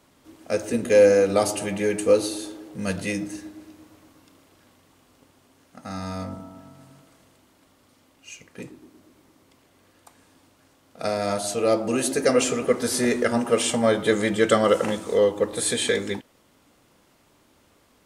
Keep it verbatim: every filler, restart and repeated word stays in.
I think uh, last video it was Masjid uh, should be uh, Surah Buruj থেকে আমরা শুরু করতেছি এখনকার সময় যে ভিডিওটা আমরা আমি করতেছি সেই ভিডিও